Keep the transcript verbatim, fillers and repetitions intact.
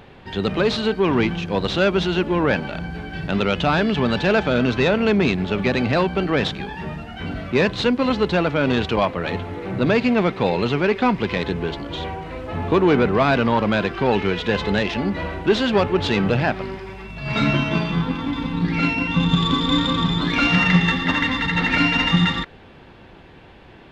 to the places it will reach or the services it will render, and there are times when the telephone is the only means of getting help and rescue. Yet, simple as the telephone is to operate, the making of a call is a very complicated business. Could we but ride an automatic call to its destination, this is what would seem to happen.